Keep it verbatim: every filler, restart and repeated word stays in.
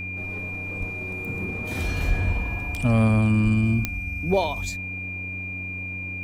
Um. What?